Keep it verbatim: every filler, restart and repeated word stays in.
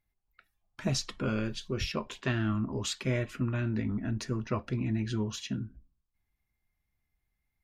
Pest birds were shot down or scared from landing until dropping in exhaustion.